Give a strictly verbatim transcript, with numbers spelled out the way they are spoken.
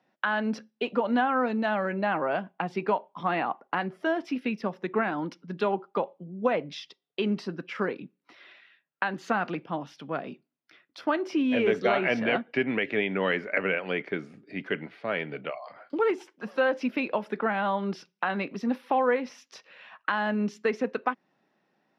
And it got narrower and narrower and narrower as he got high up. And thirty feet off the ground, the dog got wedged into the tree and sadly passed away. Twenty years and the guy, later... And didn't make any noise, evidently, because he couldn't find the dog. Well, it's thirty feet off the ground, and it was in a forest, and they said that back